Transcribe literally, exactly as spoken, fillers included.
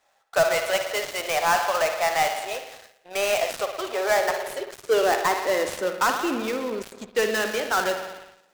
comme directrice générale pour le Canadien. Mais surtout, il y a eu un article sur, euh, sur Hockey News qui te nommait dans le